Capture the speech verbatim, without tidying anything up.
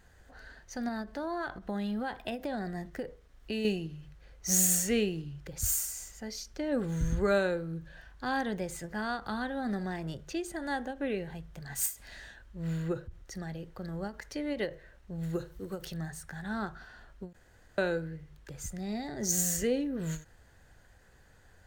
その後は母音はえではなく E、Z です。そして row、R ですが アール の前に小さな W 入ってます。w、つまりこの上唇 w 動きますから row ですね。zero